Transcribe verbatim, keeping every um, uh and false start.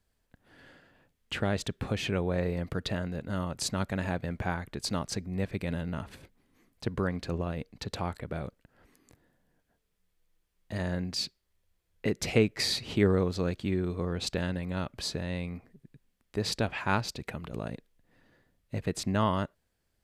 tries to push it away and pretend that, no, it's not going to have impact. It's not significant enough to bring to light, to talk about. And it takes heroes like you who are standing up saying, this stuff has to come to light. If it's not,